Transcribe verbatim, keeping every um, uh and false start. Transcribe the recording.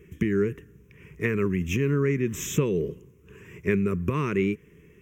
spirit and a regenerated soul. And the body